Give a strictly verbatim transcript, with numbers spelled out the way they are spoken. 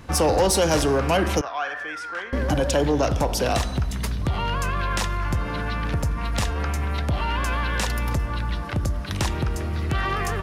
So it also has a remote for the I F E screen and a table that pops out.